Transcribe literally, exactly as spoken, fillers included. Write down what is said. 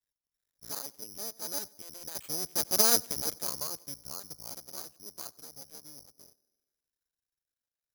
નાસિંગી કલશ દેવીના શિવ ચક્ર સિમરતામાં સિદ્ધાંત ભારદ્વાજનું પાત્ર ભજવ્યું હતું.